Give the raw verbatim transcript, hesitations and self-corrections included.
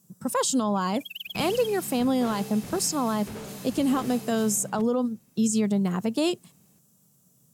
professional life and in your family life and personal life, it can help make those a little easier to navigate.